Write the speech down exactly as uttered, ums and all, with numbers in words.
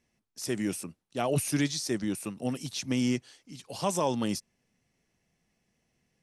seviyorsun. Yani o süreci seviyorsun. Onu içmeyi, iç, o haz almayı